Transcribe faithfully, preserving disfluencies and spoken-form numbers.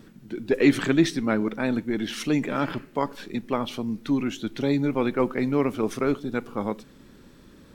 De, de evangelist in mij wordt eindelijk weer eens flink aangepakt in plaats van toerust de trainer, wat ik ook enorm veel vreugde in heb gehad.